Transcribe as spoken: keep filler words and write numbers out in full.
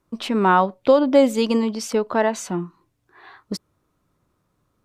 mal todo desígnio de seu coração.